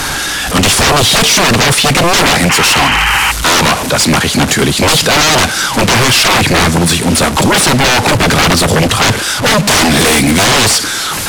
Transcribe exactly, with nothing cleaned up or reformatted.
Und ich freue mich jetzt schon drauf, hier genauer hinzuschauen. Aber das mache ich natürlich nicht alleine. Und daher schaue ich mal, wo sich unser großer blauer Kumpel gerade so rumtreibt. Und dann legen wir los.